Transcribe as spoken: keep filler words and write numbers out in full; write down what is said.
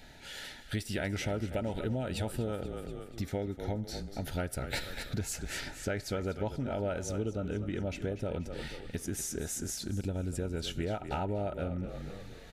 richtig eingeschaltet, wann auch immer. Ich hoffe, die Folge kommt am Freitag. Das sage ich zwar seit Wochen, aber es wurde dann irgendwie immer später und es ist, es ist mittlerweile sehr, sehr schwer, aber ähm,